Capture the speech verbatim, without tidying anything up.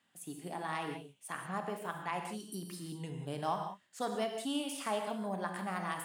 สีคืออะไรสามารถไปฟังได้ที่ อี พี หนึ่งเลยเนาะส่วนเว็บที่ใช้คำนวณลัคนาราศี